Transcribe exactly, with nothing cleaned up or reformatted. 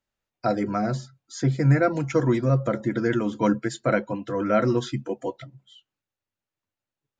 Además, se genera mucho ruido a partir de los golpes para controlar los hipopótamos.